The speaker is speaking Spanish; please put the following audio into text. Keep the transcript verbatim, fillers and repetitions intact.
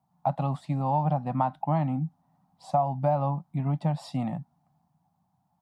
Ha traducido obras de Matt Groening, Saul Bellow y Richard Sennett.